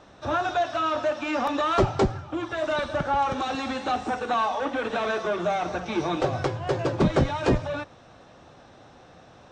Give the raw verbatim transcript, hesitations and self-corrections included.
फल बेकार ते की हुंदा बूटे दा इफ्तिखार माली भी दस सकदा उजड़ जावे गुलजार ते की हुंदा।